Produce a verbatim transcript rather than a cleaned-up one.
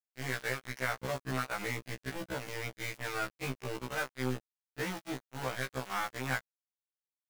em elétrica aproximadamente trinta mil indígenas em todo o Brasil, desde sua retomada em agosto.